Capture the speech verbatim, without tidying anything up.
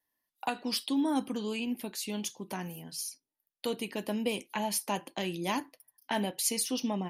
Acostuma a produir infeccions cutànies, tot i que també ha estat aïllat en abscessos mamaris.